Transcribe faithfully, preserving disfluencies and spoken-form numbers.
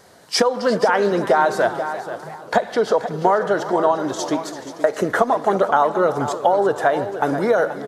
Children dying in Gaza, pictures of murders going on in the streets. It can come up under algorithms all the time, and we are